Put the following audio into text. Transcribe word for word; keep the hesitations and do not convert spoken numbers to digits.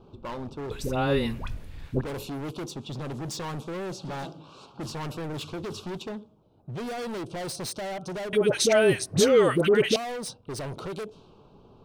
bowling to it. Australian. We've got a few wickets, which is not a good sign for us, but good sign for English cricket's future. The only place to stay up to date with Australia's tour of the British Isles is on cricket